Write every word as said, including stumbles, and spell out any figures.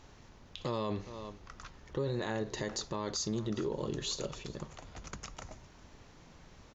Um, go ahead and add text box. You need to do all your stuff, you know.